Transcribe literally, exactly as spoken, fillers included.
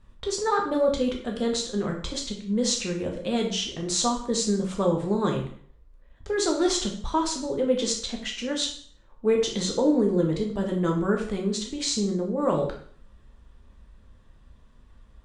does not militate against an artistic mystery of edge and softness in the flow of line. There is a list of possible images textures, which is only limited by the number of things to be seen in the world.